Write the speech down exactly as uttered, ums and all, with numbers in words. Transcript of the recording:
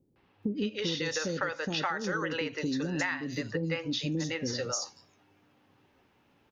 He issued a further charter related to land in the Dengie Peninsula.